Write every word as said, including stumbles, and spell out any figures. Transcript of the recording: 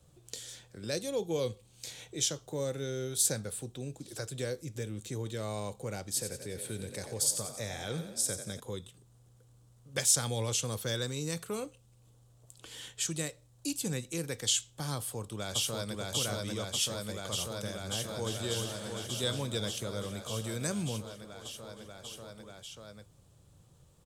Legyalogol, és akkor ö, szembefutunk, tehát ugye itt derül ki, hogy a korábbi szeretője főnöke hozta el Sethnek, hogy beszámolhasson a fejleményekről, és ugye itt jön egy érdekes pálfordulása ennek a korábbi Jakab karakternek, hogy ugye mondja neki a Veronika, hogy ő nem mond...